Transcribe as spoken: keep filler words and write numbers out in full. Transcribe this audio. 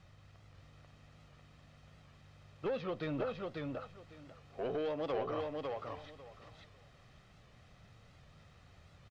どうしろって言うんだ。どうしろって言うんだ。方法はまだわからん。方法はまだわからん。